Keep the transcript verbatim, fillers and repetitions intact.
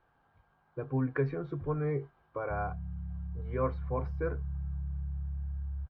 La publicación supone para George Forster